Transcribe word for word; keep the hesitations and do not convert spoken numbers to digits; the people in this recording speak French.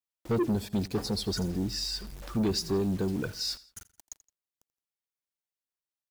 vingt-neuf mille quatre cent soixante-dix Plougastel-Daoulas